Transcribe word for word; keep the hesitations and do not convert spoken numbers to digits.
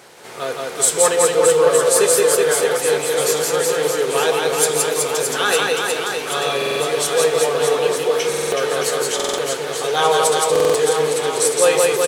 Uh, this morning, this morning we're at six six six six live tonight. Allow us to display